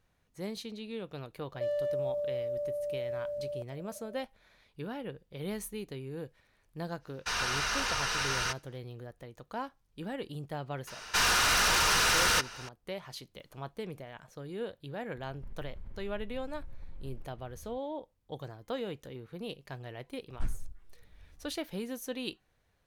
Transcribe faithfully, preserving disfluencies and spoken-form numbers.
全身持久力の強化にとても、えー、うってつけな時期になりますので、いわゆる エルエスディー という長くゆっくりと走るようなトレーニングだったりとか、いわゆるインターバル走、止まって走って止まってみたいな、そういういわゆるラントレと言われるようなインターバル走を行うと良いというふうに考えられています。そしてフェーズスリー、